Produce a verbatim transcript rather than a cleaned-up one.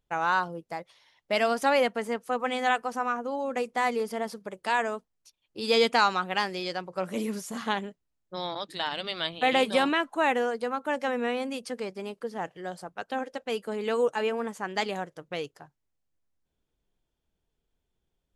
trabajo y tal. Pero, ¿sabes? Después se fue poniendo la cosa más dura y tal, y eso era súper caro. Y ya yo estaba más grande y yo tampoco lo quería usar. No, claro, me Pero yo imagino. me acuerdo, yo me acuerdo que a mí me habían dicho que yo tenía que usar los zapatos ortopédicos y luego había unas sandalias ortopédicas.